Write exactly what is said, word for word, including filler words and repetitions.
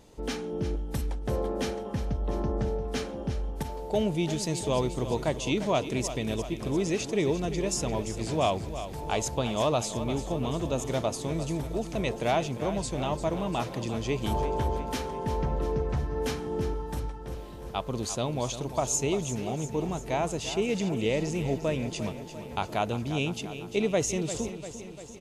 Com um vídeo sensual e provocativo, a atriz Penélope Cruz estreou na direção audiovisual. A espanhola assumiu o comando das gravações de um curta-metragem promocional para uma marca de lingerie. A produção mostra o passeio de um homem por uma casa cheia de mulheres em roupa íntima. A cada ambiente, ele vai sendo surpreendido.